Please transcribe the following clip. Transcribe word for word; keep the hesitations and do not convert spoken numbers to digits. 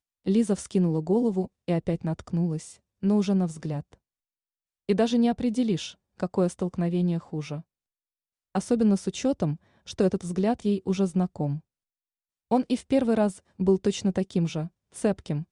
Лиза вскинула голову и опять наткнулась, но уже на взгляд. И даже не определишь, какое столкновение хуже. Особенно с учетом, что этот взгляд ей уже знаком. Он и в первый раз был точно таким же, цепким,